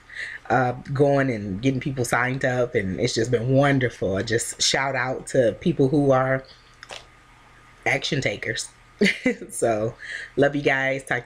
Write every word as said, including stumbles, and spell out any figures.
uh, going and getting people signed up, and it's just been wonderful. Just shout out to people who are action takers. So love you guys. Talk